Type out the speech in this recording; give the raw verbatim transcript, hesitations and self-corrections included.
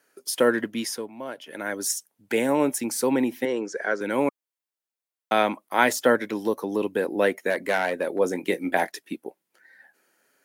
started to be so much, and I was balancing so many things as an owner. Um, I started to look a little bit like that guy that wasn't getting back to people.